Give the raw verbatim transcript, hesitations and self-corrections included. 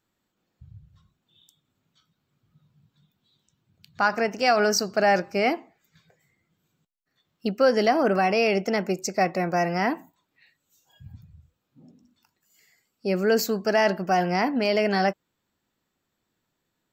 பார்க்குறதுக்கே அவ்வளோ சூப்பராக இருக்குது. இப்போ இதில் ஒரு வடையை எடுத்து நான் பிச்சு காட்டுறேன் பாருங்கள். எவ்வளோ சூப்பராக இருக்குது பாருங்கள். மேலே நல்லா